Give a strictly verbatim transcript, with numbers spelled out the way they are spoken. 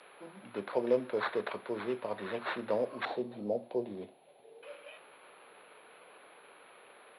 Des problèmes peuvent être posés par des accidents ou sédiments pollués.